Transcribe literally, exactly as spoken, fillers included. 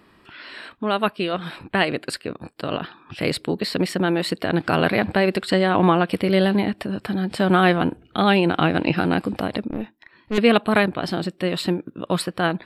Mulla on vakio päivityskin tuolla Facebookissa, missä mä myös sitten aina gallerian päivityksen ja omallakin tililläni, että se on aivan, aina aivan ihanaa, kun taide myy. Ja vielä parempaa se on sitten, jos se ostetaan